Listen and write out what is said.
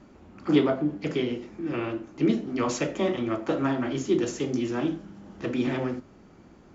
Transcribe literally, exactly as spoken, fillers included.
okay but okay uh that means your second and your third line right is it the same design the behind one